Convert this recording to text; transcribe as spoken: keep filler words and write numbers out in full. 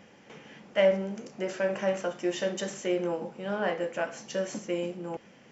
ten different kinds of tuition just say no you know like the drugs just say no